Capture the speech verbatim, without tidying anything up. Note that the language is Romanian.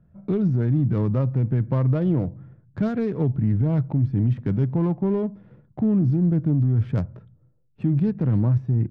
Îl zări deodată pe Pardaion, care o privea cum se mișcă de colo-colo cu un zâmbet înduioșat. Huguet rămase